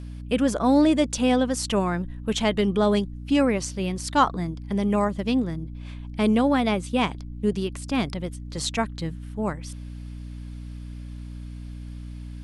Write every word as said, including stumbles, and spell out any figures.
It was only the tail of a storm which had been blowing furiously in Scotland and the north of England, and no one as yet knew the extent of its destructive force.